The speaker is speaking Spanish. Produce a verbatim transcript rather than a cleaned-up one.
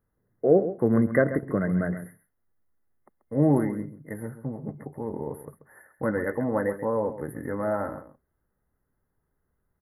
o comunicarte con animales. Uy, eso es como un poco dudoso. Bueno, ya como manejo pues idioma